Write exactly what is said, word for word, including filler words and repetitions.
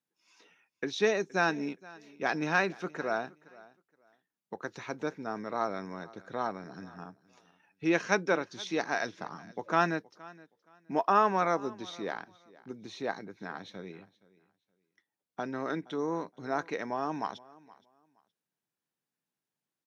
الشيء الثاني يعني هاي الفكرة وقد تحدثنا مرارا وتكرارا عنها، هي خدرت الشيعة ألف عام، وكانت مؤامرة ضد الشيعة ضد الشيعة الاثنى عشرية، أنه أنتم هناك إمام معصوم